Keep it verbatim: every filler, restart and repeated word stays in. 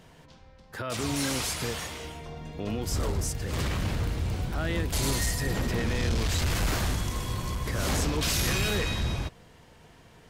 過分を捨て重さを捨て早きを捨ててめえをした。活目してやれ。